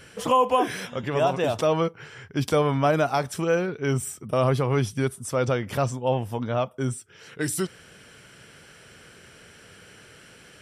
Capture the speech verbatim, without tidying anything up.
Schrauber. Okay, pass auf, ich glaube, ich glaube, meine aktuell ist, da habe ich auch wirklich die letzten zwei Tage krassen Ohr von gehabt, ist, ich